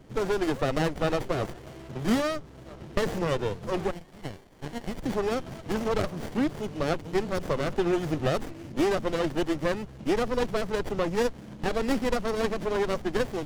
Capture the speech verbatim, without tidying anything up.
persönliches sein, nein, kleiner Spaß. Wir essen heute. Und wir richtig Hunger. Wir sind heute auf dem Streetfood-Markt in Potsdam, auf dem Luisenplatz. Jeder von euch wird ihn kennen. Jeder von euch war vielleicht schon mal hier. Aber nicht jeder von euch hat schon mal hier was gegessen.